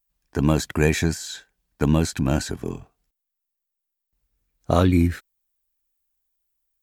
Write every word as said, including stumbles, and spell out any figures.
the most gracious, the most merciful. I'll leave.